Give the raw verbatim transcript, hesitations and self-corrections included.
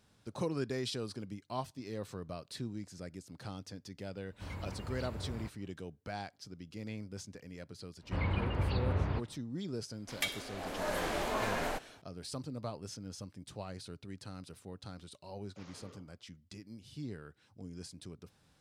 The Quote of the Day show is going to be off the air for about two weeks as I get some content together. Uh, it's a great opportunity for you to go back to the beginning, listen to any episodes that you haven't heard before, or to re-listen to episodes that you haven't heard. Uh, there's something about listening to something twice or three times or four times. There's always going to be something that you didn't hear when you listen to it the